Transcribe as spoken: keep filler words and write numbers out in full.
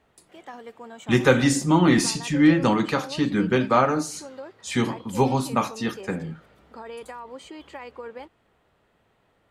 L'établissement est situé dans le quartier de Belváros sur Vörösmarty tér.